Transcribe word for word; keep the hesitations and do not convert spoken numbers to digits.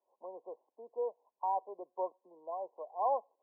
when is the speaker after the book be nice or else?